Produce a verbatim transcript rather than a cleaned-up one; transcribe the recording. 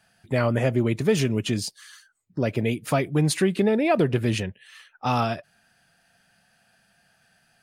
now in the heavyweight division, which is like an eight fight win streak in any other division. Uh,